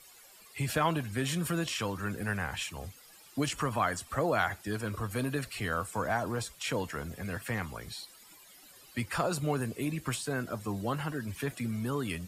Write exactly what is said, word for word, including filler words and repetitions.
He founded Vision for the Children International, which provides proactive and preventative care for at-risk children and their families. Because more than eighty percent of the one hundred fifty million